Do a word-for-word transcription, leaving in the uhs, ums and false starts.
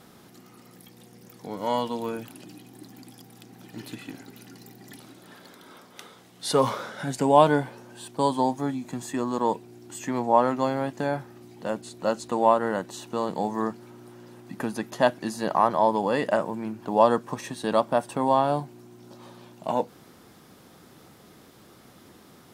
going all the way into here. So as the water spills over, you can see a little stream of water going right there. That's that's the water that's spilling over because the cap isn't on all the way. I mean, the water pushes it up after a while. I'll